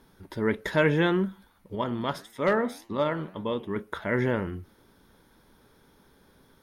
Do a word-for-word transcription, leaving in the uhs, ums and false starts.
The recursion. One must first learn about recursion.